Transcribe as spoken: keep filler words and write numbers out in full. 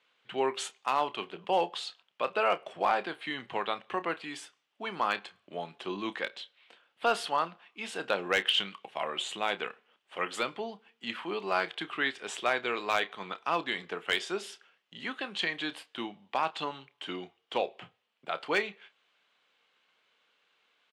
It works out of the box, but there are quite a few important properties we might want to look at. First one is a direction of our slider. For example, if we would like to create a slider like on audio interfaces, you can change it to bottom to top. That way,